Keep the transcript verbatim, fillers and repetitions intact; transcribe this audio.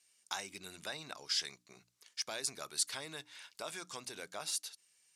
eigenen Wein ausschenken. Speisen gab es keine, dafür konnte der Gast